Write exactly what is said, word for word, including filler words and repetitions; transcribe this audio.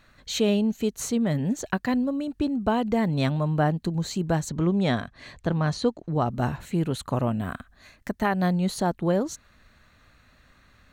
Shane Fitzsimmons akan memimpin badan yang membantu musibah sebelumnya, termasuk wabah virus corona. Ketahanan New South Wales